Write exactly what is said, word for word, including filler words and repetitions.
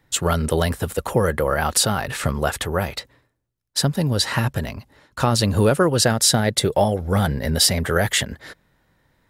run the length of the corridor outside from left to right. Something was happening, causing whoever was outside to all run in the same direction.